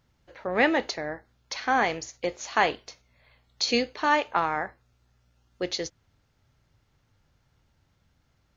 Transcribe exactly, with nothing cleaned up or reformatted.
perimeter times its height, two pi r, which is